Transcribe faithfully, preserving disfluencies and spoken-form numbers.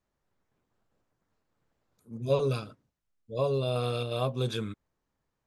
Valla valla ablacığım,